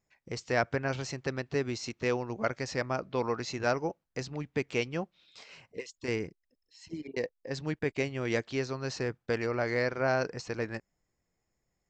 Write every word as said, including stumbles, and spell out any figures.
Este, apenas recientemente visité un lugar que se llama Dolores Hidalgo. Es muy pequeño. Este, sí, e- es muy pequeño y aquí es donde se peleó la guerra. Este, la